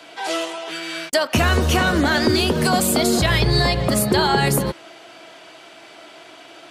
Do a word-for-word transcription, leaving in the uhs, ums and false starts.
So come, come on, Nico, shine like the stars.